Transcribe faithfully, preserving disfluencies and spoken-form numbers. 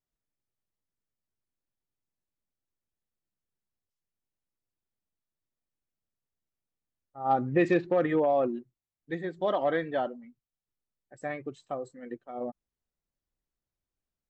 This is for you all, this is for orange army, ऐसा ही कुछ था उसमें लिखा हुआ।